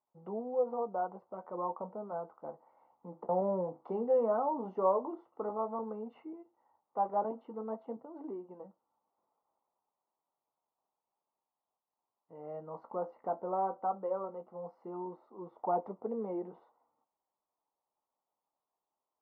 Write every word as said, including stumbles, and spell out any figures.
duas rodadas para acabar o campeonato, cara. Então, quem ganhar os jogos provavelmente tá garantido na Champions League, né? É, não se classificar pela tabela, né? Que vão ser os, os quatro primeiros.